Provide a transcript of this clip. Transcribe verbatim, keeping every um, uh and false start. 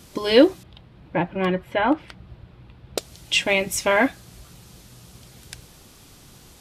blue, wrap around itself, transfer,